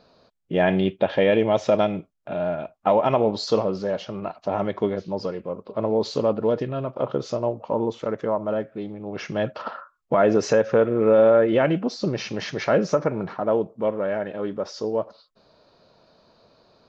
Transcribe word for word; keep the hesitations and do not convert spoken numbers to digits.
يعني تخيلي مثلا، آه، او انا ببص لها ازاي عشان افهمك وجهة نظري برضو. انا ببص لها دلوقتي ان انا في اخر سنة ومخلص مش عارف ايه وعمال اجري يمين وشمال وعايز اسافر. آه، يعني بص، مش مش مش عايز اسافر من حلاوة بره يعني قوي، بس هو